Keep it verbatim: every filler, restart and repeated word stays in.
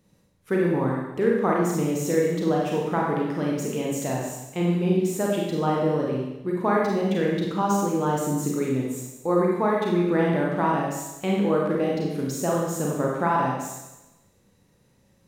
Furthermore, third parties may assert intellectual property claims against us, and we may be subject to liability, required to enter into costly license agreements, or required to rebrand our products, and or prevented from selling some of our products.